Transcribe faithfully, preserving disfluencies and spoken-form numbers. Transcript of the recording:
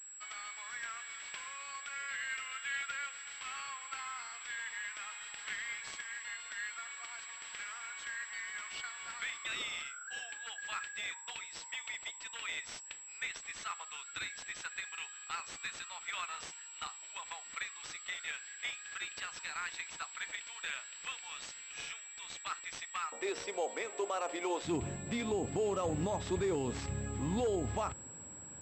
Vem aí o Louvarte dois mil e vinte e dois, neste sábado, três de setembro, às dezenove horas, na rua Valfredo Siqueira, em frente às garagens da Prefeitura. Vamos juntos participar desse momento maravilhoso de louvor ao nosso Deus. Louvar!